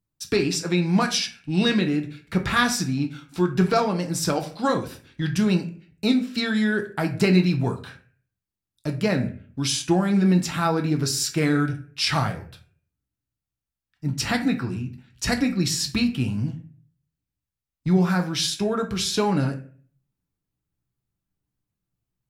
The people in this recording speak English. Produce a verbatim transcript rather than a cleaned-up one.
space of a much limited capacity for development and self-growth. You're doing inferior identity work. Again, restoring the mentality of a scared child. And technically, technically speaking, you will have restored a persona